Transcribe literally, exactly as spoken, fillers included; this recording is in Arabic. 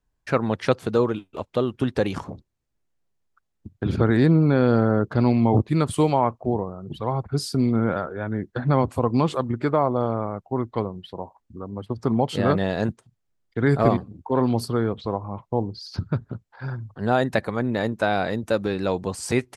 عشر ماتشات في دوري الابطال طول تاريخه. الفريقين آه، كانوا موتين نفسهم على الكورة، يعني بصراحة تحس إن آه، يعني إحنا ما اتفرجناش قبل كده على كرة قدم. بصراحة لما شفت الماتش ده يعني انت كرهت اه الكرة المصرية بصراحة خالص. لا، انت كمان انت انت ب... لو بصيت